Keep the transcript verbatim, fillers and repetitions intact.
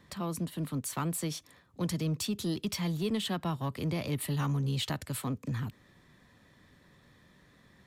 zweitausendfünfundzwanzig unter dem Titel Italienischer Barock in der Elbphilharmonie stattgefunden hat.